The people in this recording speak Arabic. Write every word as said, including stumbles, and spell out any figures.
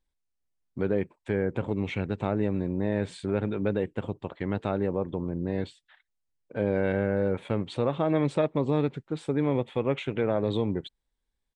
بدأت تاخد مشاهدات عالية من الناس، بدأت تاخد تقييمات عالية برضو من الناس. آه، فبصراحة أنا من ساعة ما ظهرت القصة دي ما بتفرجش غير على زومبي.